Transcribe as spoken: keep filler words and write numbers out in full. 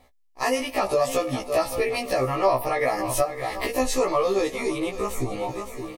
Ha dedicato la sua vita a sperimentare una nuova fragranza che trasforma l'odore di urina in profumo.